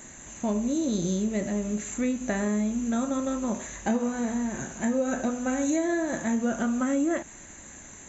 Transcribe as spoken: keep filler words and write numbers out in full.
For me when I'm free time no no no no I will I will admire I will admire